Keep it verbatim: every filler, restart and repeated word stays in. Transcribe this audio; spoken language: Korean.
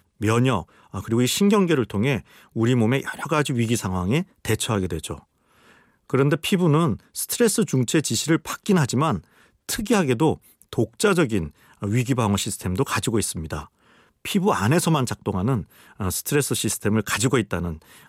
면역, 그리고 이 신경계를 통해 우리 몸의 여러 가지 위기 상황에 대처하게 되죠. 그런데 피부는 스트레스 중체 지시를 받긴 하지만 특이하게도 독자적인 위기 방어 시스템도 가지고 있습니다. 피부 안에서만 작동하는 스트레스 시스템을 가지고 있다는